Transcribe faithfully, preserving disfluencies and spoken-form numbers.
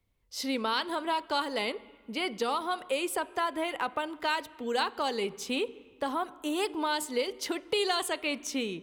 श्रीमान हमरा कहलनि जे जँ हम एहि सप्ताह धरि अपन काज पूरा कऽ लैत छी तँ हम एक मास लेल छुट्टी लऽ सकैत छी!